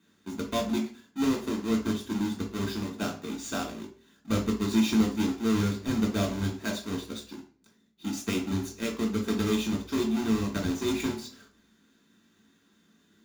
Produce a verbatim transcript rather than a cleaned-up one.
is the public, nor for workers to lose the portion of that day's salary. But the position of the employers and the government has forced us to. His statements echoed the Federation of Trade Union Organizations,